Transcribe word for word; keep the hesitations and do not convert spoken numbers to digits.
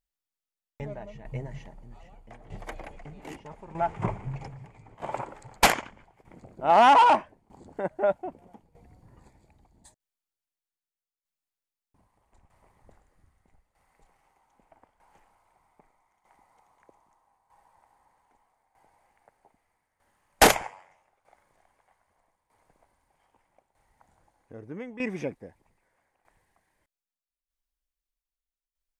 En aşağı, en aşağı, en aşağı, en aşağı fırla. Aa! Gördün mü? Bir fişekte.